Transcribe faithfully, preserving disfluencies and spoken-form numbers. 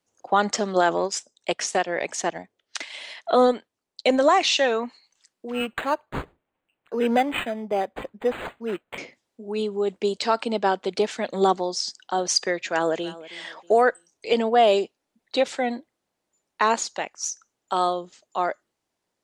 quantum levels, et cetera, et cetera. Um, in the last show, we talked, we mentioned that this week we would be talking about the different levels of spirituality, or in a way, different aspects of our